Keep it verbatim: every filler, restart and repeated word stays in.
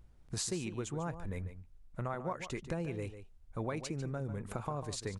The seed was ripening, and I watched it daily, awaiting the moment for harvesting.